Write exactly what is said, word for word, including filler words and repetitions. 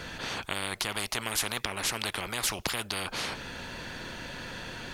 euh, qui avait été mentionné par la Chambre de commerce auprès de